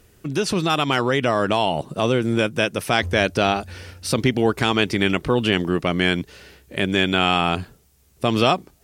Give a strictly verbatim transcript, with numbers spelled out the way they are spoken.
This was not on my radar at all, other than that, that the fact that uh, some people were commenting in a Pearl Jam group I'm in, and then uh, thumbs up.